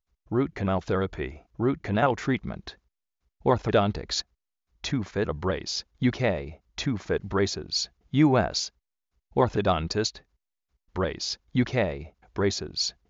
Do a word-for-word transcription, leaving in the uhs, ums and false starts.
Root canal therapy, root canal treatment. Orthodontics. two fit a brace, U K, two fit braces, U S. Orthodontist. Brace, U K, braces,